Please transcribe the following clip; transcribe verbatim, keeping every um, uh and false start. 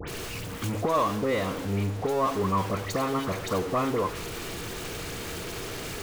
Mkoa wa Mbeya ni mkoa unaopatikana katika upande wa